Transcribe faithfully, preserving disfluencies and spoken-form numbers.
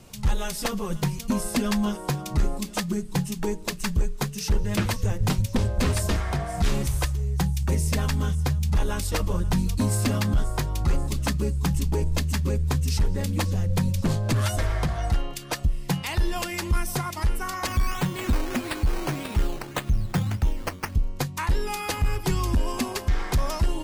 Alasabodi isiama, bekutu bekutu bekutu bekutu, show them you got the kokosi. Yes, isiama, alasabodi isiama, bekutu bekutu bekutu bekutu, show them you got the kokosi. Elohim Masabata, I love you. Oh.